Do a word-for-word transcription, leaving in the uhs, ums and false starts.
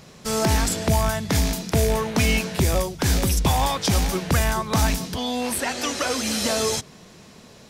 Last one before we go. Let's all jump around like bulls at the rodeo.